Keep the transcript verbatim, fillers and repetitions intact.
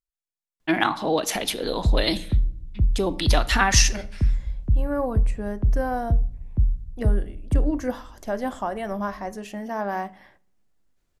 然后我才觉得会就比较踏实。因为我觉得有就物质条件好一点的话，孩子生下来